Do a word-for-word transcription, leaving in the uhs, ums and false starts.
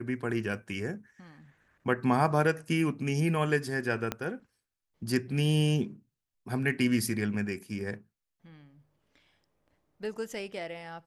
भी पढ़ी जाती है, हम्म। बट महाभारत की उतनी ही नॉलेज है ज्यादातर जितनी हमने टीवी सीरियल में देखी है। हम्म। बिल्कुल सही कह रहे हैं आप।